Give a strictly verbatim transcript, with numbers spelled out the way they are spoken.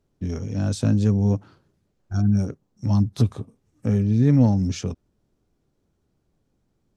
diyor. Yani sence bu, yani mantık öyle değil mi olmuş o?